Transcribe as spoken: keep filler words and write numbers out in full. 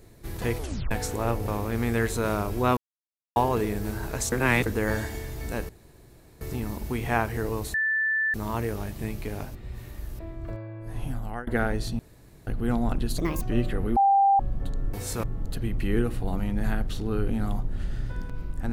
take it to the next level. I mean, there's a level of quality and a standard there that, you know, we have here at Wilson Audio. I think, uh, you know, our guys, you know, like, we don't want just a nice speaker. We want so to be beautiful. I mean, absolute, you know.